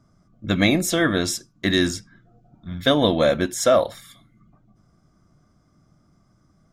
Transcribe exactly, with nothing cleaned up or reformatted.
The main service it is VilaWeb itself.